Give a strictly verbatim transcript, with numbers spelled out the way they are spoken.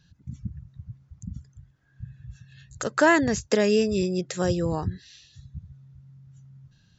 какая настроение не твое